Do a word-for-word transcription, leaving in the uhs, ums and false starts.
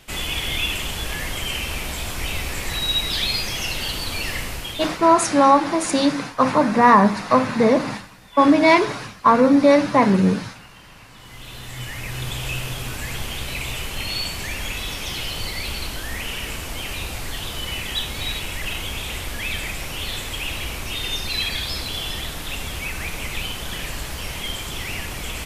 It was long the seat of a branch of the prominent Arundel family.